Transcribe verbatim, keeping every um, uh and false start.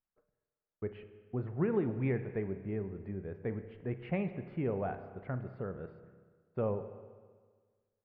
which was really weird that they would be able to do this. They would they changed the T O S, the terms of service. So